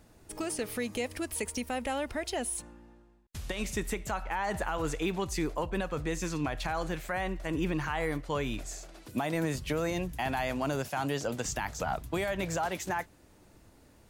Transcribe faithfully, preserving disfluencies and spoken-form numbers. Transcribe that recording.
Exclusive free gift with sixty-five dollars purchase. Thanks to TikTok ads, I was able to open up a business with my childhood friend and even hire employees. My name is Julian, and I am one of the founders of the Snacks Lab. We are an exotic snack